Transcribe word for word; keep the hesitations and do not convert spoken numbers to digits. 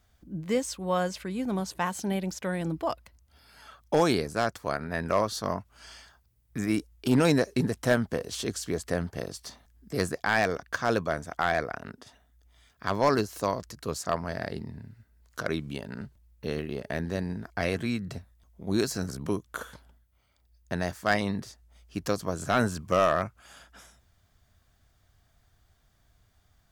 This was, for you, the most fascinating story in the book. Oh, yes, that one. And also, the you know, in the, in the Tempest, Shakespeare's Tempest, there's the island, Caliban's Island. I've always thought it was somewhere in Caribbean area. And then I read Wilson's book, and I find he talks about Zanzibar.